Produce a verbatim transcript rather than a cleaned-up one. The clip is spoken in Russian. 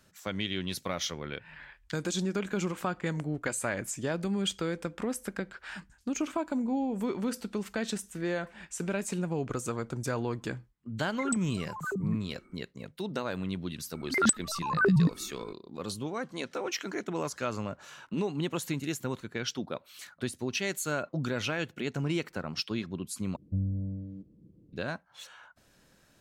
фамилию не спрашивали. Но это же не только журфака МГУ касается. Я думаю, что это просто как... Ну, журфак МГУ вы, выступил в качестве собирательного образа в этом диалоге. Да ну нет, нет, нет, нет. Тут давай мы не будем с тобой слишком сильно это дело все раздувать. Нет, это очень конкретно было сказано. Ну, мне просто интересно вот какая штука. То есть, получается, угрожают при этом ректорам, что их будут снимать. Да?